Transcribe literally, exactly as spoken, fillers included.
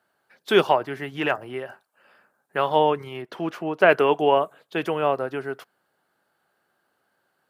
最好就是一两页。然后你突出在德国最重要的就是